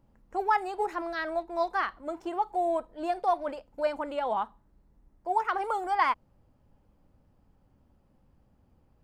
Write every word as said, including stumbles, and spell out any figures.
ทุกวันนี้กูทำงานงกๆอ่ะมึงคิดว่ากูเลี้ยงตัวกูกูเองคนเดียวเหรอกูก็ทำให้มึงด้วยแหละ